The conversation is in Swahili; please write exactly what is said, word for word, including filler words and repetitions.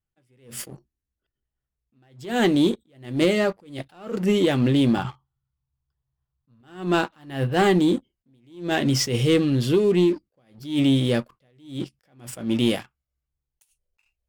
virefu. Majani yanamea kwenye ardhi ya mlima. Mama anadhani milima ni sehemu nzuri kwa ajili ya kutalii kama familia.